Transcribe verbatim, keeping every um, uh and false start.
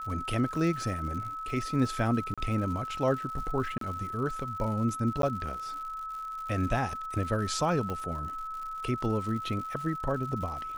When chemically examined, casein is found to contain a much larger proportion of the earth of bones than blood does, and that in a very soluble form, capable of reaching every part of the body.